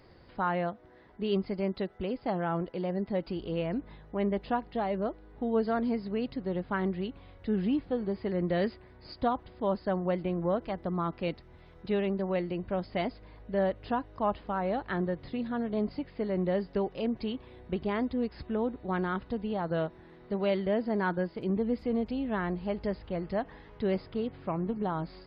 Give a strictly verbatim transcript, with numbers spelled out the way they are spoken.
fire. The incident took place around eleven thirty a m when the truck driver, who was on his way to the refinery to refill the cylinders, stopped for some welding work at the market. During the welding process, the truck caught fire and the three hundred six cylinders, though empty, began to explode one after the other. The welders and others in the vicinity ran helter-skelter to escape from the blast.